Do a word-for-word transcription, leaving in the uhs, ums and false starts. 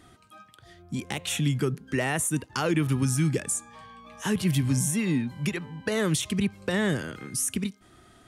He actually got blasted out of the wazoo, guys. Out of the wazoo. Get a bam, skibbity bam, skibbity